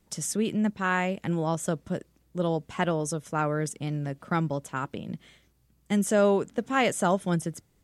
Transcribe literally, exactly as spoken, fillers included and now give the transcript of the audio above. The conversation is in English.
to sweeten the pie, and we'll also put little petals of flowers in the crumble topping. And so the pie itself, once it's